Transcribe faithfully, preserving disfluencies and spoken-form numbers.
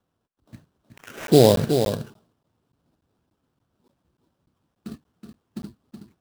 four, four.